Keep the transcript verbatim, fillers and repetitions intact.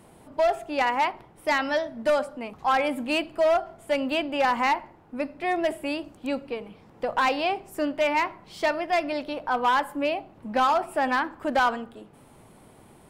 Compose किया है Samuel दोस्त ने और इस गीत को संगीत दिया है विक्टर मसीह यूके ने। तो आइए सुनते हैं शबीता गिल की आवाज में गाओ सना खुदावन की।